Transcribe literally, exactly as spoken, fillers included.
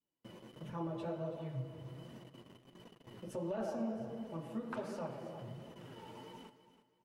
of how much I love you. It's a lesson on fruitful suffering.